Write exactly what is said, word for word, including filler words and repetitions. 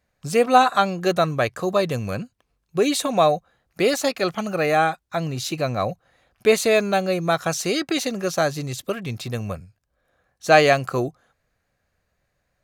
जेब्ला आं गोदान बाइकखौ बायदोंमोन, बै समाव बे साइकेल फानग्राया आंनि सिगाङाव बेसेन नाङै माखासे बेसेन गोसा जिनिसफोर दिन्थिदोंमोन, जाय आंखौ